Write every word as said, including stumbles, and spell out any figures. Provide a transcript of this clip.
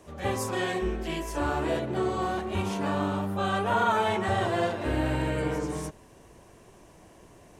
Es rennt die Zeit nur, ich schlaf alleine.